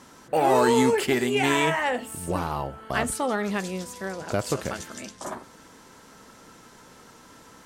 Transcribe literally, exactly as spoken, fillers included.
Are Ooh, you kidding yes. me? Wow. I'm still learning how to use Hero Lab. That's okay. So fun for me.